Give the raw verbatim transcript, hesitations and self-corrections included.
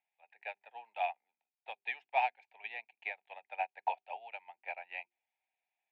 Te käytte rundaa. Te olette just vähän aikaa ollut jenkkikiertueella, että lähdette kohta uudemman kerran jenk.